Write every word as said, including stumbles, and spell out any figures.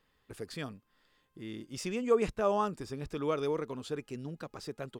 perfección. Y, y si bien yo había estado antes en este lugar, debo reconocer que nunca pasé tanto